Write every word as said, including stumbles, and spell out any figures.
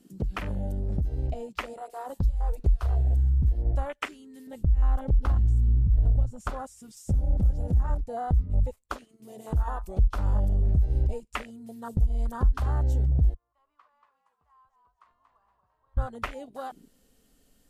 eight, I got a Jerry curl. thirteen, and I got a relaxer. I was a source of so much laughter. fifteen, when it all broke out. eighteen, and I went all natural. On and did what?